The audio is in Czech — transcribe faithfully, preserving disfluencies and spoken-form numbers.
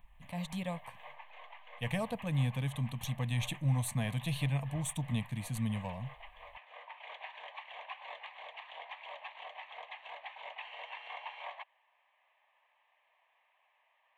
každý rok. Jaké oteplení je tedy v tomto případě ještě únosné? Je to těch jeden a půl stupně, který jsi zmiňovala?